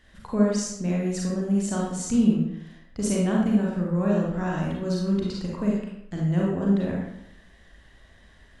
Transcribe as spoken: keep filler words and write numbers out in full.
Of course, Mary's womanly self-esteem, to say nothing of her royal pride, was wounded to the quick, and no wonder.